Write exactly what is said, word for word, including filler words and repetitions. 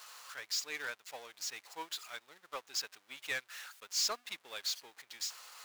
Craig Slater had the following to say, quote, "I learned about this at the weekend, but some people I've spoken to